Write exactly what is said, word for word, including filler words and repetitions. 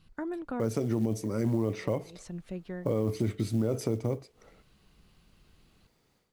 Ich weiß ja nicht, ob man es in einem Monat schafft, weil man vielleicht ein bisschen mehr Zeit hat.